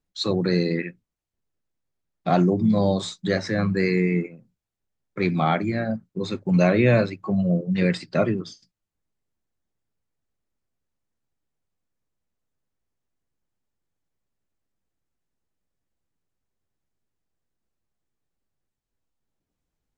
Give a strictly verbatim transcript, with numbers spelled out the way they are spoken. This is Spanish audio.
sobre alumnos, ya sean de primaria o secundaria, así como universitarios.